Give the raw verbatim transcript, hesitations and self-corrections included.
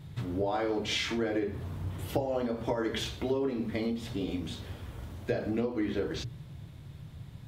wild, shredded, falling apart, exploding paint schemes that nobody's ever seen.